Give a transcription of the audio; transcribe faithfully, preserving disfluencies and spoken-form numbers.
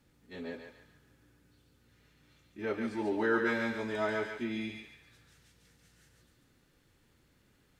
in it. You have these little wear bands on the I F P.